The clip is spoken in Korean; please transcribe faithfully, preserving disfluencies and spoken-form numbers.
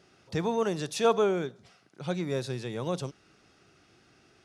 대부분은 이제 취업을 하기 위해서 이제 영어 점